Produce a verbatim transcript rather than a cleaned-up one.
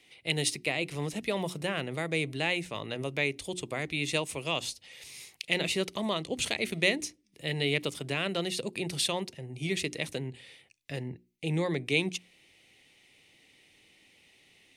En eens te kijken van wat heb je allemaal gedaan en waar ben je blij van en wat ben je trots op, waar heb je jezelf verrast. En als je dat allemaal aan het opschrijven bent en je hebt dat gedaan, dan is het ook interessant. En hier zit echt een, een enorme game